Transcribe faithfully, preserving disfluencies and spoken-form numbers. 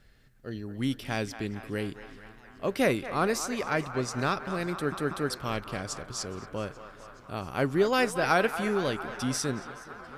Or your week has been great. Okay, honestly, I was not planning to record this podcast episode, but uh, I realized that I had a few like decent